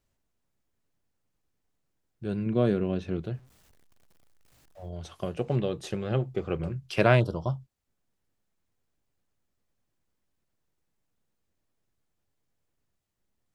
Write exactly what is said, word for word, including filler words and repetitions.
면과 여러 가지 재료들. 어, 잠깐만 조금 더 질문해 볼게 그러면. 계란이 들어가?